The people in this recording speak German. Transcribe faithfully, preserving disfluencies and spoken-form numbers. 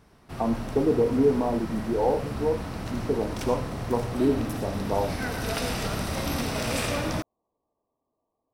Am Stelle der ehemaligen Georgenburg liegt das Schloss, Schloss Löwensteinbaum.